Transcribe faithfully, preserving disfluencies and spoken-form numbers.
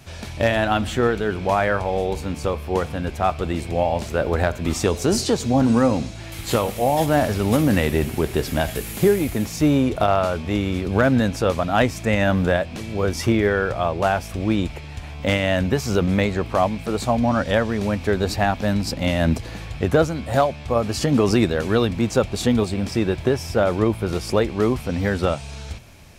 And I'm sure there's wire holes and so forth in the top of these walls that would have to be sealed. So this is just one room. So all that is eliminated with this method. Here you can see uh, the remnants of an ice dam that was here uh, last week. And this is a major problem for this homeowner. Every winter this happens, and it doesn't help uh, the shingles either. It really beats up the shingles. You can see that this uh, roof is a slate roof, and here's a